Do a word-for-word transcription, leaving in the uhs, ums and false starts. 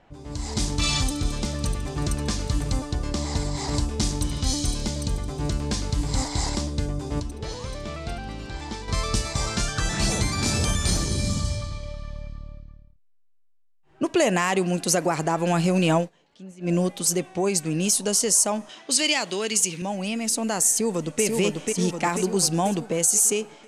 No plenário, muitos aguardavam a reunião. quinze minutos depois do início da sessão, os vereadores irmão Emerson da Silva, do P V, Silva, do P V e Ricardo Guzmão, do P S C,